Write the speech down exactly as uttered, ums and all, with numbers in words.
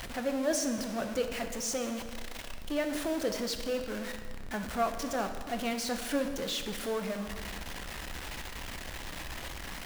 Having listened to what Dick had to say, he unfolded his paper and propped it up against a fruit dish before him.